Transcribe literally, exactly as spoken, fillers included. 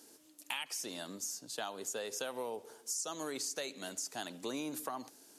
axioms, shall we say, several summary statements kind of gleaned from